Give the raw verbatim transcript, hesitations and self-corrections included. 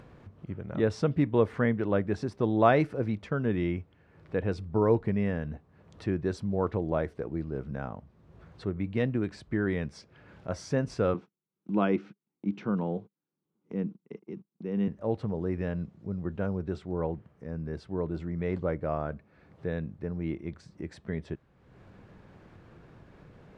even now. Yes, some people have framed it like this. It's the life of eternity that has broken in to this mortal life that we live now. So we begin to experience a sense of life eternal, and it, and it ultimately then, when we're done with this world and this world is remade by God, then then we ex- experience it